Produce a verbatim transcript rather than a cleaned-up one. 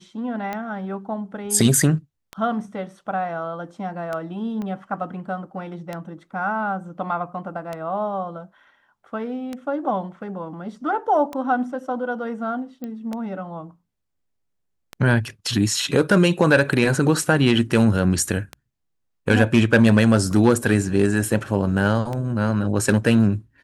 bichinho, né? Aí eu comprei Sim, sim. hamsters para ela. Ela tinha gaiolinha, ficava brincando com eles dentro de casa, tomava conta da gaiola. Foi, foi bom, foi bom. Mas dura pouco, o hamster só dura dois anos, eles morreram logo. Ah, que triste. Eu também, quando era criança, gostaria de ter um hamster. Eu já Não, pedi pra minha mãe umas duas, três vezes, e sempre falou: não, não, não, você não tem.